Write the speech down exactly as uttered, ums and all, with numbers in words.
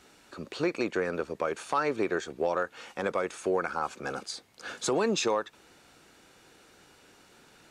completely drained of about five litres of water in about four and a half minutes. So in short,